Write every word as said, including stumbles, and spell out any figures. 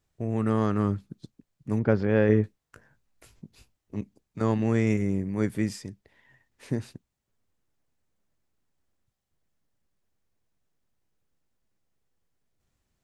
Uh, no, no, nunca llegué ahí. Mm, No, muy, muy difícil.